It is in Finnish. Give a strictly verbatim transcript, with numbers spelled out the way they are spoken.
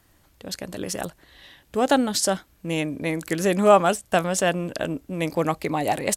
työskenteli siellä tuotannossa, niin, niin kyllä siinä huomasi tämmöisen niin kuin nokkimajärjestelmän